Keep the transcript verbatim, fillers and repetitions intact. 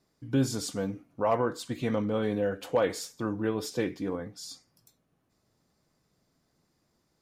A businessman, Roberts became a millionaire twice through real estate dealings.